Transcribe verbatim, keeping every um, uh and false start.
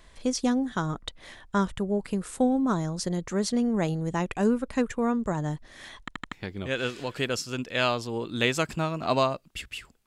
his young heart after walking four miles in a drizzling rain without overcoat or umbrella. Ja, genau. Ja, das, okay, das sind eher so Laserknarren, aber piu, piu.